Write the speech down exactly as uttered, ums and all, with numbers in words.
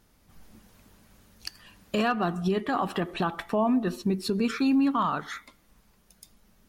Er basierte auf der Plattform des Mitsubishi Mirage.